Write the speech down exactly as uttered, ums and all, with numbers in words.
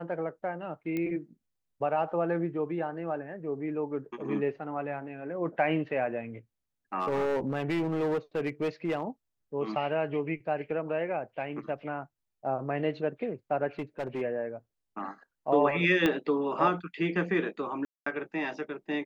तक लगता है ना कि बारात वाले भी जो भी आने वाले हैं, जो भी लोग हम्म, रिलेशन वाले आने वाले हैं, वो टाइम से आ जाएंगे। हाँ हाँ। तो मैं भी उन लोगों से रिक्वेस्ट किया हूँ, तो हम्म, सारा जो भी कार्यक्रम रहेगा टाइम से हम्म, अपना मैनेज करके सारा चीज कर दिया जाएगा। हाँ तो वही और है, तो हाँ और तो ठीक है, फिर तो हम क्या करते हैं, ऐसा करते हैं